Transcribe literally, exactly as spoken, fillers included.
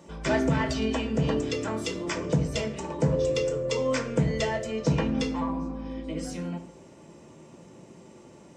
Faz parte de mim, não se ilude, sempre ilude. Procuro o melhor de ti, oh, nesse mundo.